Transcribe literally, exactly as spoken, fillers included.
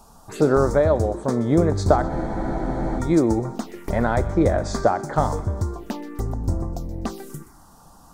that are available from units dot u n i t s dot com.